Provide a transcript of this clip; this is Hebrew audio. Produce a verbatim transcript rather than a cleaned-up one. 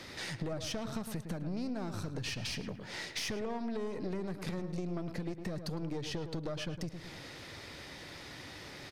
להשחף את הנינה החדשה שלו. שלום ללנה קרנדלין, מנכ"לית תיאטרון גשר, תודה שאת